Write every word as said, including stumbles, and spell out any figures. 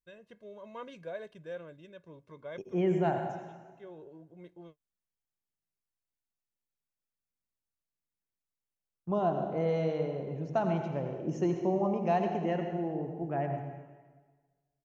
né? Tipo, uma, uma migalha que deram ali, né, pro, pro Guy, porque, Exato. porque o, o, o- Mano, é, justamente, velho. Isso aí foi uma migalha que deram pro, pro Gaio.